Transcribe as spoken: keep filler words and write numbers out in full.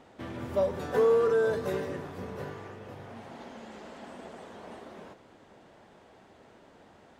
For the road ahead.